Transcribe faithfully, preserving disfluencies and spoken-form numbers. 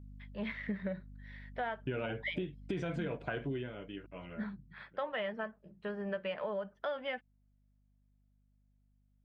对啊，有来第第三次有排不一样的地方了。东北也算就是那边，我我二月